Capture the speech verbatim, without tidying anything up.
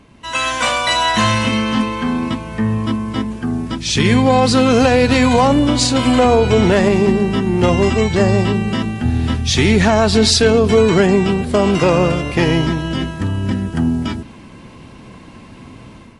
She was a lady once of noble name, noble dame. She has a silver ring from the king.